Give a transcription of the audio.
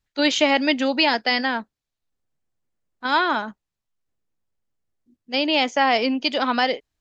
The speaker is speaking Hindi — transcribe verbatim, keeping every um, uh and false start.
तो इस शहर में जो भी आता है ना। हाँ। नहीं नहीं, ऐसा है इनके जो हमारे